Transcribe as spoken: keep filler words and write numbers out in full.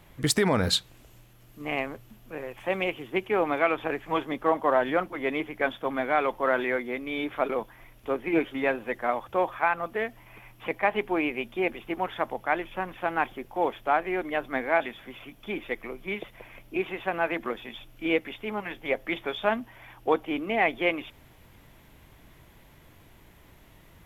Επιστήμονες. Ναι, Θέμη, έχεις δίκιο. Ο μεγάλος αριθμός μικρών κοραλιών που γεννήθηκαν στο μεγάλο κοραλιογενή ύφαλο το δύο χιλιάδες δεκαοκτώ χάνονται σε κάτι που οι ειδικοί επιστήμονες αποκάλυψαν σαν αρχικό στάδιο μιας μεγάλης φυσικής εκλογής ίσης αναδίπλωσης. Οι επιστήμονες διαπίστωσαν ότι η νέα γέννηση